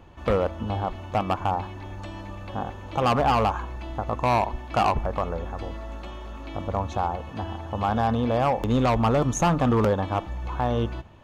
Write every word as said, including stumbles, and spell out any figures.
เปิดนะครับตามราคาถ้าเราไม่เอาล่ะแล้วก็กะออกไปก่อนเลยครับผมเราไม่ต้องใช้นะฮะประมาณหน้านี้แล้วทีนี้เรามาเริ่มสร้างกันดูเลยนะครับให้